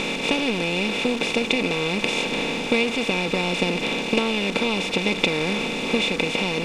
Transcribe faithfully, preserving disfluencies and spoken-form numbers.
Suddenly, Fuchs looked at Max, raised his eyebrows and nodded across to Victor, who shook his head.